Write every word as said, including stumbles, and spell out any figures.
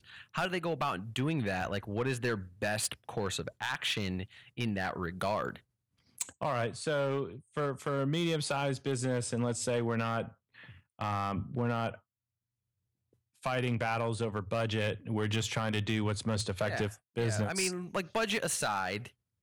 How do they go about doing that? Like, what is their best course of action in that regard? All right. So for, for a medium-sized business, and let's say we're not um, we're not fighting battles over budget, we're just trying to do what's most effective yeah. business. Yeah. I mean, like budget aside,